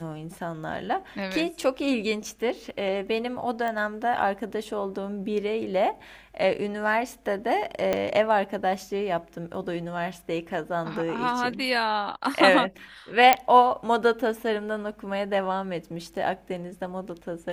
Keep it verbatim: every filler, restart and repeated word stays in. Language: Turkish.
o insanlarla. Evet. Ki çok ilginçtir. Ee, benim o dönemde arkadaş olduğum biriyle e, üniversitede e, ev arkadaşlığı yaptım. O da üniversiteyi kazandığı Aa, için. Hadi ya. Evet. Ve o moda tasarımdan okumaya devam etmişti. Akdeniz'de moda tasarım